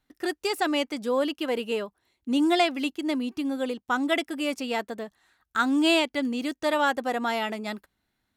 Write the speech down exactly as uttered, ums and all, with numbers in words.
കൃത്യസമയത്ത് ജോലിക്ക് വരികയോ നിങ്ങളെ വിളിക്കുന്ന മീറ്റിംഗുകളിൽ പങ്കെടുക്കുകയോ ചെയ്യാത്തത് അങ്ങേയറ്റം നിരുത്തരവാദപരമായാണ് ഞാൻ